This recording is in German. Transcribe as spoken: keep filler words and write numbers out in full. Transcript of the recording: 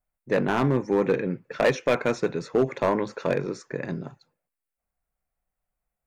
Der Name wurde in "Kreissparkasse des Hochtaunuskreises" geändert.